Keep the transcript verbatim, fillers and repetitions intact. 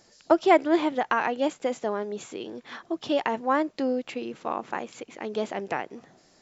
Okay, I don't have the arc. I guess that's the one missing. Okay, I have one two three four five six. I guess I'm done.